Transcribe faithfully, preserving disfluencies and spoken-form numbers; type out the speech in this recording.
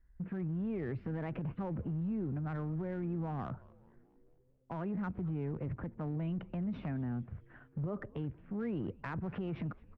for years so that I could help you no matter where you are. All you have to do is click the link in the show notes, book a free application